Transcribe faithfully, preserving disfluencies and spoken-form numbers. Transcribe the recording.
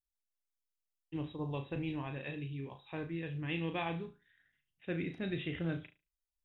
وصلى الله وسلم وعلى آله وأصحابه أجمعين، وبعد، فبإسناد شيخنا